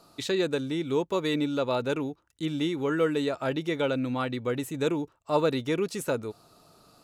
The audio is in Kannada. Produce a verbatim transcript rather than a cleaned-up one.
ವಿಷಯದಲ್ಲಿ ಲೋಪವೇನಿಲ್ಲವಾದರೂ ಇಲ್ಲಿ ಒಳ್ಳೊಳ್ಳೆಯ ಅಡಿಗೆಗಳನ್ನು ಮಾಡಿ ಬಡಿಸಿದರೂ ಅವರಿಗೆ ರುಚಿಸದು.